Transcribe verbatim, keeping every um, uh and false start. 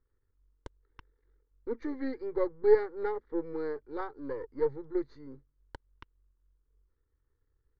Ŋutsuvi ŋgɔgbea na ƒome la le yevublotsi.